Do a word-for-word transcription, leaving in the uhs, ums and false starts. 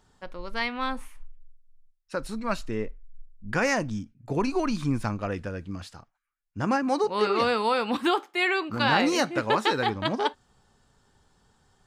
ありがとうございます。さあ続きましてガヤギゴリゴリヒンさんからいただきました。名前戻ってるやん。おいおいおい戻ってるんかい。何やったか忘れたけど戻っ